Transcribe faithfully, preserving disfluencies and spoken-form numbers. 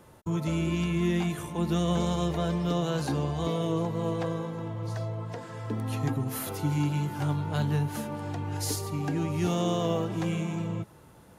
بودی ای خداوند از آغاز که گفتی هم الف هستی و یایی.